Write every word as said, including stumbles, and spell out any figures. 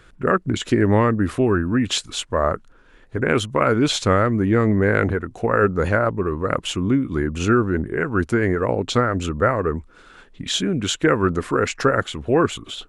Darkness came on before he reached the spot, and as by this time the young man had acquired the habit of absolutely observing everything at all times about him, he soon discovered the fresh tracks of horses.